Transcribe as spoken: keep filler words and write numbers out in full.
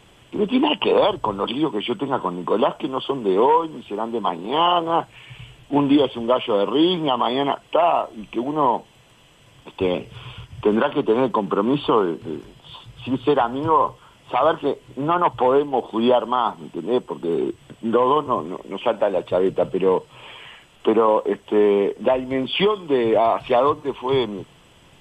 Y no tiene nada que ver con los líos que yo tenga con Nicolás, que no son de hoy, ni serán de mañana. Un día es un gallo de riña, mañana está, y que uno este, tendrá que tener el compromiso de, de, sin ser amigo, saber que no nos podemos judiar más, ¿me entendés? Porque los dos no, no, no salta la chaveta, pero pero este la dimensión de hacia dónde fue